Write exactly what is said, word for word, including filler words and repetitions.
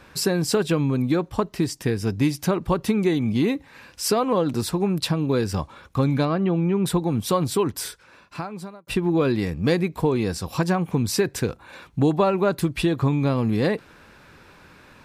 센서 전문기업 퍼티스트에서 디지털 퍼팅 게임기, 선월드 소금창고에서 건강한 용융 소금 썬솔트, 항산화 피부관리엔 메디코이에서 화장품 세트, 모발과 두피의 건강을 위해